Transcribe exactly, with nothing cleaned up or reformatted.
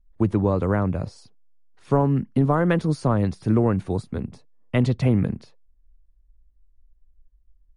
with the world around us. From environmental science to law enforcement, entertainment,